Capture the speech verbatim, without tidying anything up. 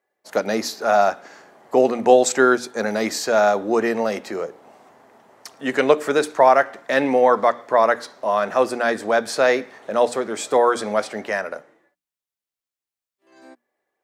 It's got nice uh, golden bolsters and a nice uh, wood inlay to it. You can look for this product and more Buck products on House of Knives website and also at their stores in Western Canada.